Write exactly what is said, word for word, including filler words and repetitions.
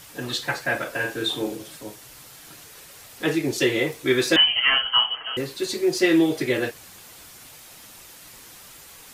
and just cascade back down to the small waterfall. As you can see here, we've assembled, just so you can see them all together.